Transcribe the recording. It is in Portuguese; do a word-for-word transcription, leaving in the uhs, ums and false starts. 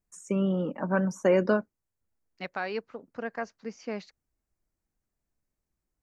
Sim, ah, não sei, adoro. Epá, eu por, por acaso policiais